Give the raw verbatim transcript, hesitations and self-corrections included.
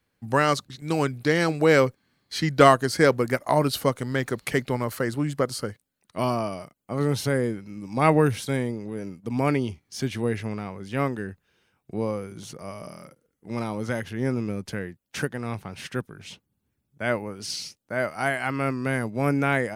Brown's knowing damn well she dark as hell, but got all this fucking makeup caked on her face. What you about to say? Uh, I was gonna say my worst thing when the money situation when I was younger was uh, when I was actually in the military, tricking off on strippers. That was that. I I remember, man. One night